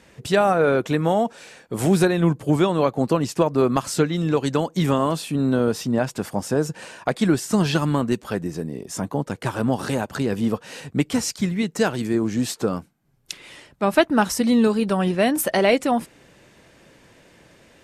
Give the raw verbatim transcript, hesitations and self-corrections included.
Pia, euh, Clément, vous allez nous le prouver en nous racontant l'histoire de Marceline Loridan-Ivens, une cinéaste française à qui le Saint-Germain-des-Prés des années cinquante a carrément réappris à vivre. Mais qu'est-ce qui lui était arrivé au juste ? Ben en fait, Marceline Loridan-Ivens, elle a été en